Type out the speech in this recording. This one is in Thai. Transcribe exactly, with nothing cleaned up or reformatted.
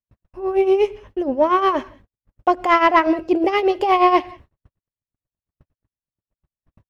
เฮ้ยหรือว่าปะการังมันกินได้ไหมแก